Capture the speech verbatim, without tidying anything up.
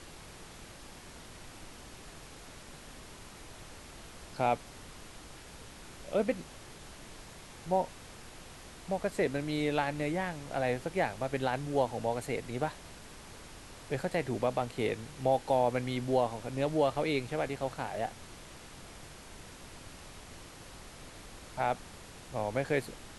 ครับเอ้ยเป็นมอมอเกษตรมันมีร้านเนื้อย่างอะไรสักอย่างมาเป็นร้านวัวของมอเกษตรนี้ปะไปเข้าใจถูกป่ะบางเขนมอกอมันมีวัวของเนื้อวัวเขาเองใช่ป่ะที่เขาขายอ่ะครับอ๋อไม่เคย